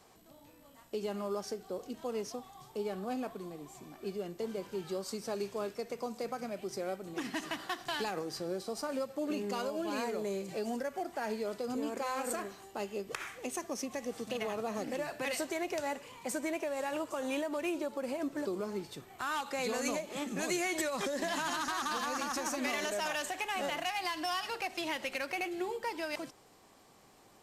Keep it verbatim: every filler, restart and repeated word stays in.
Ella no lo aceptó y por eso ella no es la primerísima. Y dio a entender que yo sí salí con el que te conté para que me pusiera la primerísima. Claro, eso, eso salió publicado no, en un vale. libro, en un reportaje, yo lo tengo Qué en mi horror. casa, para que esa cosita que tú te Mira, guardas aquí. Pero, pero eso tiene que ver, eso tiene que ver algo con Lila Morillo, por ejemplo. Tú lo has dicho. Ah, ok, yo lo dije, no. lo dije yo. yo no he dicho ese nombre, pero lo sabroso es que nos estás revelando algo que fíjate, creo que nunca yo había escuchado.